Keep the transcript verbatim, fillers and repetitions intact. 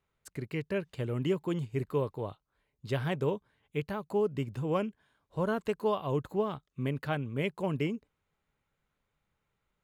cricket ᱠᱷᱮᱞᱳᱰᱤᱭᱟᱹ ᱠᱚᱧ ᱦᱤᱨᱠᱟᱹ ᱟᱠᱚᱣᱟ ᱡᱟᱦᱟᱸᱭ ᱫᱚ ᱮᱴᱟᱜ ᱠᱚ ᱫᱤᱜᱫᱷᱟᱹᱣᱟᱱ ᱦᱚᱨᱟ ᱛᱮᱠᱚ ᱟᱣᱩᱴ ᱠᱚᱣᱟ ᱢᱮᱱᱠᱷᱟᱱ ᱢᱮᱠᱚᱱᱰᱤᱝ